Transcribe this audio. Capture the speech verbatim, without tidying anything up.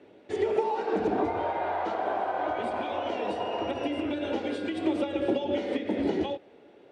Gewonnen!